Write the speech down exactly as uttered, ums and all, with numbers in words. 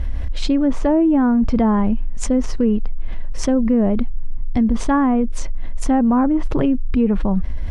She was so young to die, so sweet, so good, and besides, so marvelously beautiful.